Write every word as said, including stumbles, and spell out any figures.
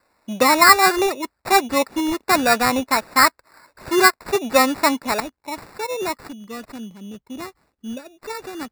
दलालहरूले उच्च जोखिमयुक्त लगानीका साथ सुरक्षित जनसङ्ख्यालाई कसरी लक्षित गर्छन् भन्ने कुरा लज्जाजनक